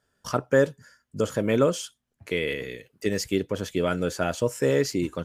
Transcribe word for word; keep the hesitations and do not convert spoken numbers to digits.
Harper, dos gemelos que tienes que ir pues esquivando esas hoces y